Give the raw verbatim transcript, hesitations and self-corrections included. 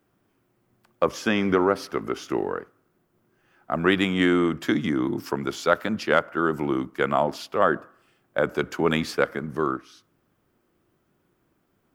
of seeing the rest of the story. I'm reading you to you from the second chapter of Luke, and I'll start at the twenty-second verse.